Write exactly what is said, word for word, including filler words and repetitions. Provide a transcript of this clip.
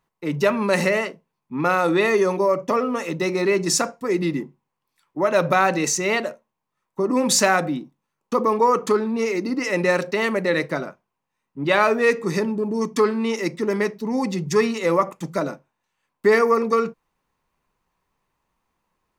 e jamma he ma weeyo ngo tolno e degereji sappo e ɗiɗi waɗa baade seeɗa ko ɗum saabi toɓo ngo tolni e ɗiɗi e nder temedere kala njaawe ko hendu ndu tolni e kilométre uji joyi e waktu kala peewol ngol